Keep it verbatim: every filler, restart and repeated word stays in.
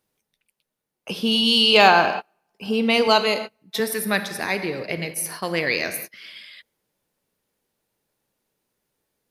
He, uh, he may love it just as much as I do, and it's hilarious.